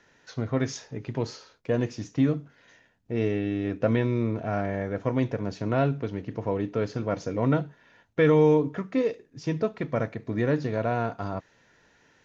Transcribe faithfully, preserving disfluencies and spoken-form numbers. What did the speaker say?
los mejores equipos que han existido. Eh, también eh, de forma internacional, pues mi equipo favorito es el Barcelona, pero creo que siento que para que pudieras llegar a, a